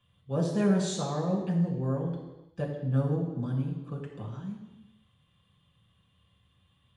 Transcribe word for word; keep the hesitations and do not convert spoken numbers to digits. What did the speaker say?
Was there a sorrow in the world that no money could buy?